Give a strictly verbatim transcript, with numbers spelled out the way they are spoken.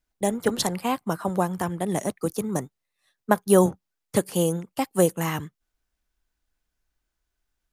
đến chúng sanh khác mà không quan tâm đến lợi ích của chính mình. Mặc dù thực hiện các việc làm